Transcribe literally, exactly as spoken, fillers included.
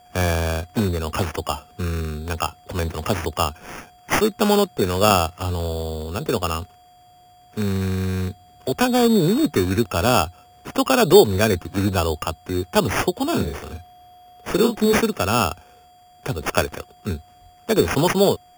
えー、いいねの数とか、うん、なんかコメントの数とか、そういったものっていうのが、あのー、なんていうのかな、うーん、お互いに見えているから、人からどう見られているだろうかっていう、多分そこなんですよね。それを気にするから、多分疲れちゃう。うん。だけどそもそも